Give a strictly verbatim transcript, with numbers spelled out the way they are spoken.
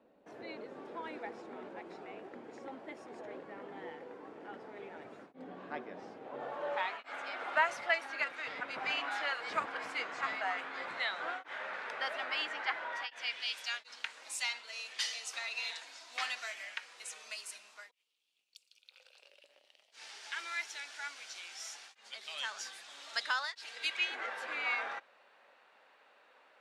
This food is a Thai restaurant actually, which is on Thistle Street down there. That was really nice. Haggis. Haggis. Best place to get food. Have you been to the Chocolate Soup Cafe? No. There's an amazing Jack potato place down. Assembly is very good. Whataburger is an amazing burger. Amaretto and cranberry juice. If you tell us. McCullen? Have you been to